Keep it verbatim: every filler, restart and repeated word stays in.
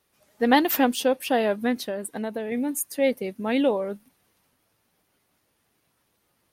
The man from Shropshire ventures another remonstrative "My lord!"